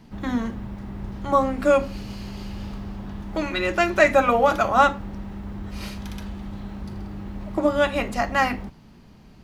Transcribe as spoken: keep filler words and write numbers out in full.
อืมมึงคือกูไม่ได้ตั้งใจจะรู้อะแต่ว่ากูบังเอิญเห็นแชทนาย